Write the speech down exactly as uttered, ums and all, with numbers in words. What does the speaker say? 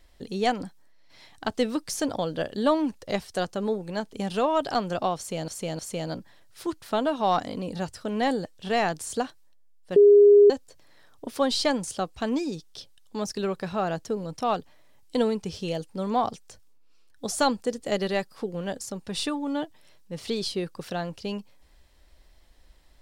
igen. Att i vuxen ålder, långt efter att ha mognat i en rad andra avseenden, fortfarande ha en irrationell rädsla för och få en känsla av panik om man skulle råka höra tungotal är nog inte helt normalt. Och samtidigt är det reaktioner som personer med frikyrkoförankring